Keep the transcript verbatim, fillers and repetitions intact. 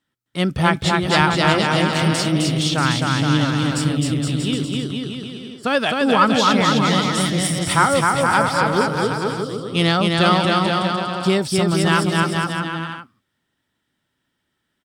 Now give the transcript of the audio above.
impact, impact you that way and continue to shine, shine, continue to you. So that, so that ooh, I'm sharing this, this powerful, absolutely. You know, you know don't, don't, don't give someone that.